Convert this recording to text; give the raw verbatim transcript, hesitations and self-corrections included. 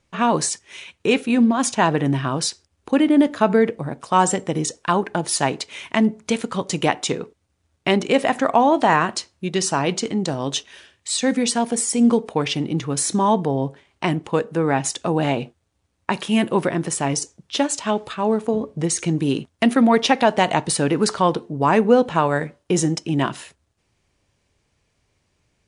house. If you must have it in the house, put it in a cupboard or a closet that is out of sight and difficult to get to. And if after all that you decide to indulge, serve yourself a single portion into a small bowl and put the rest away. I can't overemphasize just how powerful this can be. And for more, check out that episode. It was called Why Willpower Isn't Enough.